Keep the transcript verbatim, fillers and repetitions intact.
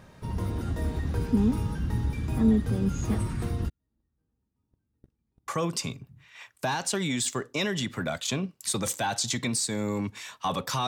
嗯，让我等一下。Protein. Fats are used for energy production, so the fats that you consume, avocado.